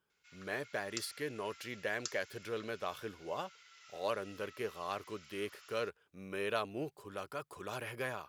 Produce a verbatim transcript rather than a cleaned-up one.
میں پیرس کے Notre Dame cathedral میں داخل ہوا اور اندر کے غار کو دیکھ کر میرا منہ کھلا کا کھلا رہ گیا۔